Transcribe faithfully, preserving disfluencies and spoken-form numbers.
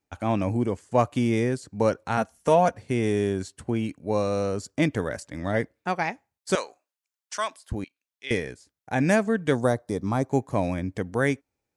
I don't know who the fuck he is, but I thought his tweet was interesting, right? Okay. So, Trump's tweet is, I never directed Michael Cohen to break